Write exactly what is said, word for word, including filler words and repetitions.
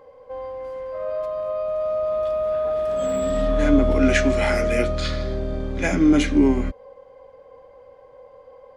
لا ما بقول له شوف حالك، لا اما شوف